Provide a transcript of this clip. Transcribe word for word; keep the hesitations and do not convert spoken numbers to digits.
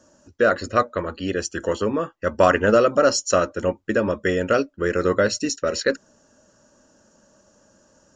Peaksid hakkama kiiresti kosuma ja paari nädala pärast saate noppida oma peenralt või rõdukastist värsket